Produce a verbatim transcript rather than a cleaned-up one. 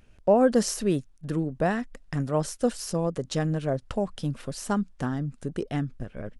All the suite drew back, and Rostov saw the general talking for some time to the emperor.